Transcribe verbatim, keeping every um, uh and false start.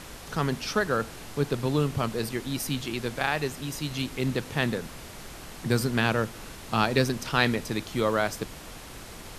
common trigger with the balloon pump is your E C G. The V A D is E C G independent. It doesn't matter. Uh, it doesn't time it to the Q R S. The